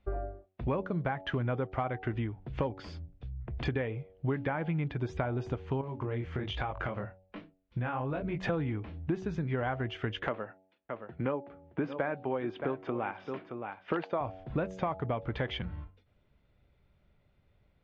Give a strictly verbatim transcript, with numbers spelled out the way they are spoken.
Welcome back to another product review, folks. Today, we're diving into the Stylista Floral Gray Fridge Top Cover. Now, let me tell you, this isn't your average fridge cover. Cover. Nope, this nope. bad boy is built to last. Built to last. First off, let's talk about protection.